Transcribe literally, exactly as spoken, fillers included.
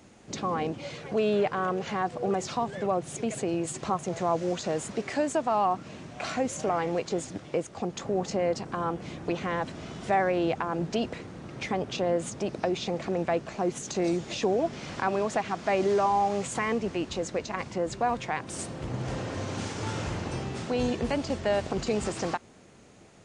time. We um, have almost half of the world's species passing through our waters. Because of our coastline, which is, is contorted, um, we have very um, deep trenches, deep ocean coming very close to shore, and we also have very long sandy beaches which act as whale traps. We invented the pontoon system back